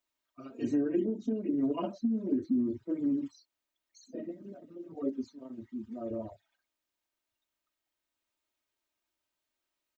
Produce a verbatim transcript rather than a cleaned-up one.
Uh, if you're able to, and you want to, if you're pretty stand, I don't know why this one is not off.